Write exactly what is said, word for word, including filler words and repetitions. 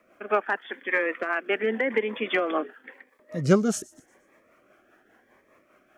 катышып жүрөбүз. Берлинде биринчи жолу. Жылдыз